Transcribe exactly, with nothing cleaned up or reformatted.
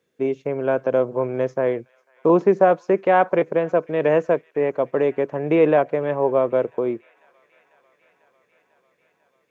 शिमला तरफ घूमने साइड, तो उस हिसाब से क्या प्रेफ़रेंस अपने रह सकते हैं कपड़े के ठंडी इलाके में होगा अगर कोई?